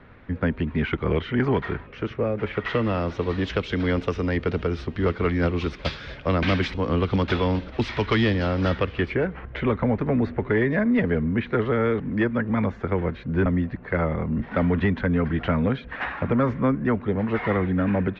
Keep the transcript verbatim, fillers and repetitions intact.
Najpiękniejszy kolor, czyli złoty. Przyszła doświadczona zawodniczka przyjmująca cenę I P T P S U Piła Karolina Różycka. Ona ma być lokomotywą uspokojenia na parkiecie? Czy lokomotywą uspokojenia? Nie wiem. Myślę, że jednak ma nas cechować dynamika, ta młodzieńcza nieobliczalność. Natomiast no, nie ukrywam, że Karolina ma być